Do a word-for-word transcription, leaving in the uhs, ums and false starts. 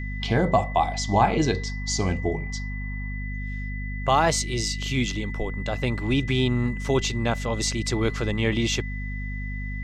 care about bias? Why is it so important? Bias is hugely important. I think we've been fortunate enough, obviously, to work for the Neuro Leadership